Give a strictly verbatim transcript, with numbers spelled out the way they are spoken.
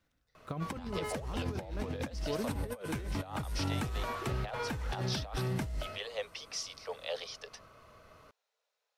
Company der Vorpole ist die Vorpole klar am Steg neben dem Herzog-Ernst-Schacht die Wilhelm-Pieck-Siedlung errichtet.